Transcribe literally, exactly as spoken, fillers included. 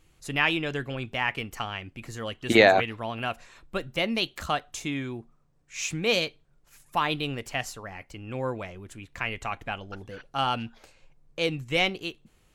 So now you know they're going back in time because they're like, this yeah. was rated wrong enough. But then they cut to Schmidt finding the Tesseract in Norway, which we kind of talked about a little bit. Um, and then it